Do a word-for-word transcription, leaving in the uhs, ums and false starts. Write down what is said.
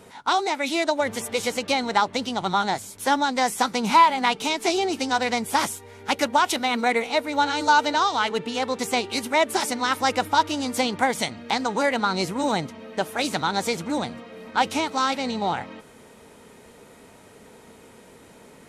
I'll never hear the word suspicious again without thinking of Among Us. Someone does something bad and I can't say anything other than sus. I could watch a man murder everyone I love and all I would be able to say is red sus and laugh like a fucking insane person. And the word Among is ruined. The phrase Among Us is ruined. I can't lie anymore.